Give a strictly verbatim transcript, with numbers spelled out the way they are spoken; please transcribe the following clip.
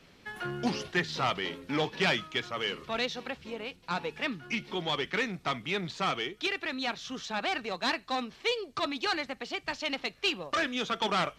Usted sabe lo que hay que saber. Por eso prefiere Ave Creme. Y como Ave Creme también sabe... quiere premiar su saber de hogar con cinco millones de pesetas en efectivo. Premios a cobrar